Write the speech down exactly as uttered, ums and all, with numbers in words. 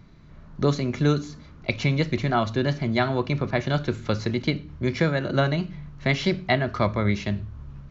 Those includes exchanges between our students and young working professionals to facilitate mutual learning, friendship and cooperation.